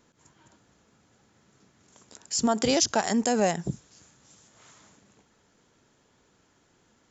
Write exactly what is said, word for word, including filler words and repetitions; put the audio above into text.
смотрешка нтв